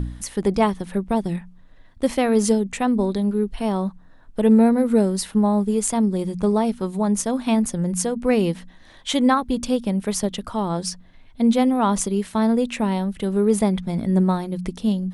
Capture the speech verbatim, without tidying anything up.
for the death of her brother. The fair Isolde trembled and grew pale, but a murmur rose from all the assembly that the life of one so handsome and so brave should not be taken for such a cause, and generosity finally triumphed over resentment in the mind of the king.